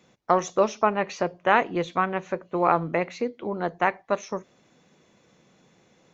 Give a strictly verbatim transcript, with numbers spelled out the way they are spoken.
Els dos van acceptar i es van efectuar amb èxit un atac per sorpresa.